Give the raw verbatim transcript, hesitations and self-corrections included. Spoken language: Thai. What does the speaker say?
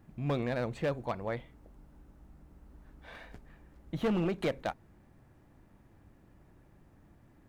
มึงนั่นแหละต้องเชื่อกูก่อนเว้ยไอ้เชื่อมึงไม่เก็บอะ